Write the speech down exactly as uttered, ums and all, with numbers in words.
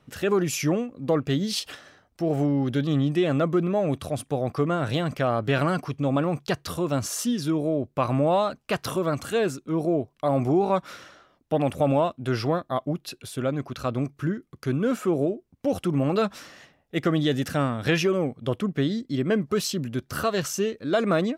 Révolution dans le pays. Pour vous donner une idée, un abonnement au transport en commun, rien qu'à Berlin, coûte normalement quatre-vingt-six euros par mois, quatre-vingt-treize euros à Hambourg. Pendant trois mois, de juin à août, cela ne coûtera donc plus que neuf euros pour tout le monde. Et comme il y a des trains régionaux dans tout le pays, il est même possible de traverser l'Allemagne